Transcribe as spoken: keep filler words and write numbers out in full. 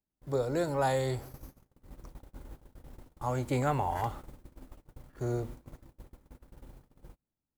เบื่อเรื่องอะไรเอาจริงๆก็หมอคือ